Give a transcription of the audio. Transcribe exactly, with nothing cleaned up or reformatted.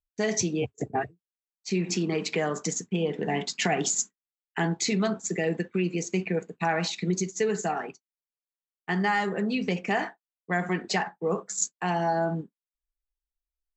thirty years ago, two teenage girls disappeared without a trace. And two months ago, the previous vicar of the parish committed suicide. And now a new vicar, Reverend Jack Brooks, um,